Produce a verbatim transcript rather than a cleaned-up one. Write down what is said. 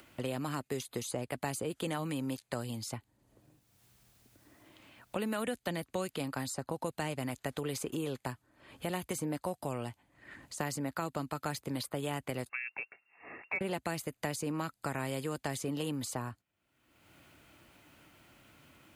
ja maha pystyssä eikä pääse ikinä omiin mittoihinsa. Olimme odottaneet poikien kanssa koko päivän, että tulisi ilta ja lähtisimme kokolle. Saisimme kaupan pakastimesta jäätelöt. Perillä paistettaisiin makkaraa ja juotaisiin limsaa.